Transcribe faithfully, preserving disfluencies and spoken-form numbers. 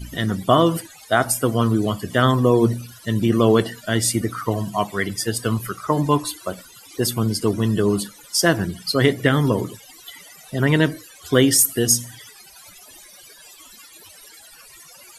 and above, that's the one we want to download, and below it, I see the Chrome operating system for Chromebooks, but this one is the Windows seven. So I hit download, and I'm going to place this